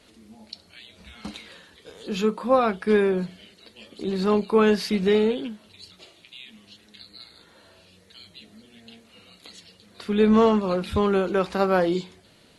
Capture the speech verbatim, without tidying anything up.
Je crois que ils ont coïncidé. Tous les membres font le, leur travail.